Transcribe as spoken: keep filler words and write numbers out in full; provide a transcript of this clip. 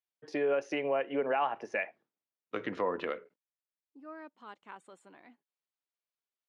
to uh, seeing what you and Ral have to say. Looking forward to it. You're a podcast listener.